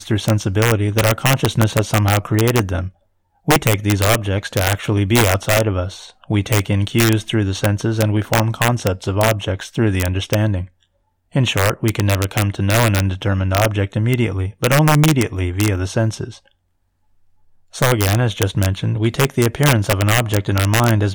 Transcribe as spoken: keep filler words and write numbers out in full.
through sensibility that our consciousness has somehow created them. We take these objects to actually be outside of us. We take in cues through the senses and we form concepts of objects through the understanding. In short, we can never come to know an undetermined object immediately, but only mediately via the senses. So again, as just mentioned, we take the appearance of an object in our mind as